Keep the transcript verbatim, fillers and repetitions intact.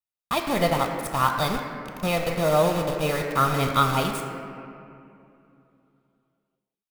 I've heard about Scotland, declared the girl with the very prominent eyes.